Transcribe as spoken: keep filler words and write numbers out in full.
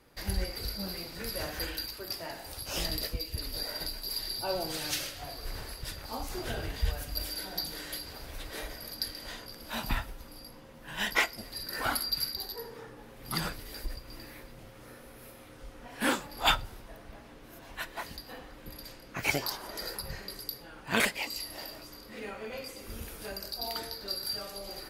And they, when they do that, they put that medication there. I will never, ever. Also, that makes blood, but I get it. I get it. You know, it makes it, those whole, those double